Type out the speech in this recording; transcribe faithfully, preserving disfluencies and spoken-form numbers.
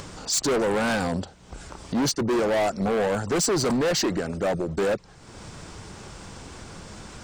still around. Used to be a lot more. This is a Michigan double bit.